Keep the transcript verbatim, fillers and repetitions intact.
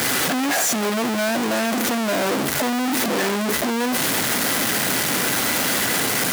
ha sido galardonado con el premio